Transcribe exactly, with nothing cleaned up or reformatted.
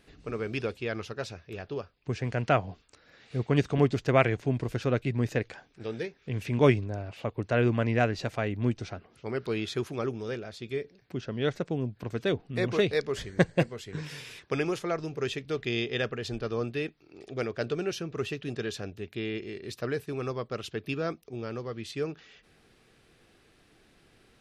Bueno, benvido aquí a nosa casa e a túa. Pois encantado. Eu coñezco moito este barrio, fui un profesor aquí moi cerca. Donde? En Fingoi, na Facultade de Humanidades, xa fai moitos anos. Home, pois eu fui un alumno dela, así que... Pois a mellor hasta foi un profeteu, non é sei. É posible, é posible. Ponemos falar dun proxecto que era presentado onte, bueno, canto menos é un proxecto interesante, que establece unha nova perspectiva, unha nova visión